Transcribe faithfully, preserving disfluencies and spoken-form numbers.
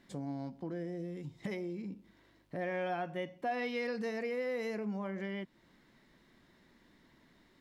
Son poulet, hey, elle a détaillé le derrière, moi j'ai